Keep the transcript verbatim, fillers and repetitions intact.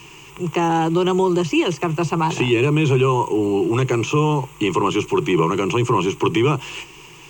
que dona molt de sí els caps de setmana. Sí, era més allò, una cançó i informació esportiva, una cançó i informació esportiva.